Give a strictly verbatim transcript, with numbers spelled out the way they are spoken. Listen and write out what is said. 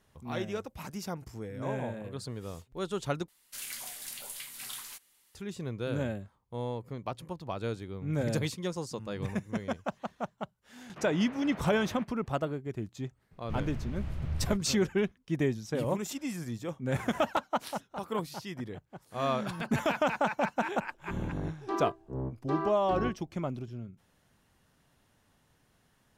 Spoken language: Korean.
네. 아이디가 또 바디 샴푸예요. 네. 그렇습니다. 왜 저 잘 듣 틀리시는데 네. 어, 그 맞춤법도 맞아요 지금. 네. 굉장히 신경 써서 썼다 이거는 분명히. 자, 이분이 과연 샴푸를 받아가게 될지 아, 네. 안 될지는 잠시 후를 기대해 주세요. 이분은 씨디들이죠. 네. 박근홍 씨 씨디를. 아. 자, 모발을 좋게 만들어주는